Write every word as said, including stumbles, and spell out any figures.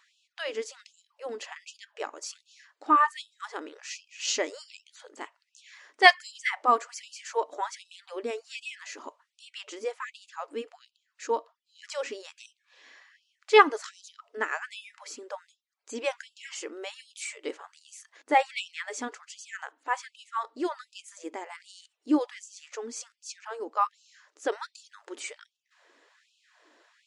对着镜头用诚挚的表情夸赞黄晓明是神一样的存在。在狗仔爆出消息说黄晓明留恋夜店的时候， B B 直接发了一条微博说我就是夜店。这样的操作哪个男人不心动呢？即便刚开始没有娶对方的意思，在一两年的相处之下呢，发现对方又能给自己带来利益，又对自己忠心，情商又高，怎么可能不娶呢？